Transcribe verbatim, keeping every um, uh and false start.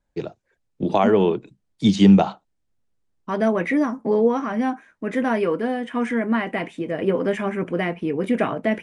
了，五花肉一斤吧。好的，我知道，我我好像我知道有的超市卖带皮的，有的超市不带皮，我去找带皮